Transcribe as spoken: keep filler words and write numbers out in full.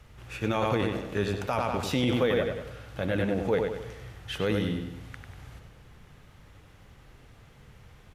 宣道会这是大埔信义会的，在那里牧会，所以